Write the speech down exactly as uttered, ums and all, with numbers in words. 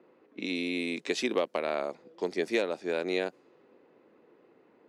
y que sirva para concienciar a la ciudadanía